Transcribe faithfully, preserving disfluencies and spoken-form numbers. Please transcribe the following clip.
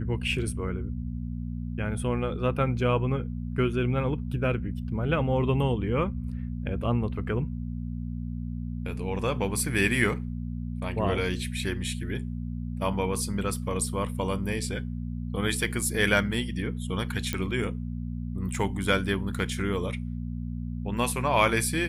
Bir bakışırız böyle bir. Yani sonra zaten cevabını gözlerimden alıp gider büyük ihtimalle ama orada ne oluyor? Evet, anlat bakalım. Evet, orada babası veriyor. Sanki wow. böyle hiçbir şeymiş gibi. Tam babasının biraz parası var falan neyse. Sonra işte kız eğlenmeye gidiyor. Sonra kaçırılıyor. Bunu çok güzel diye bunu kaçırıyorlar. Ondan sonra ailesi